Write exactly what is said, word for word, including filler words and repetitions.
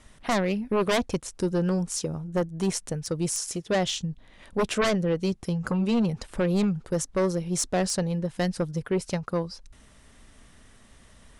Henry regretted to the nuncio the distance of his situation, which rendered it inconvenient for him to expose his person in defense of the Christian cause.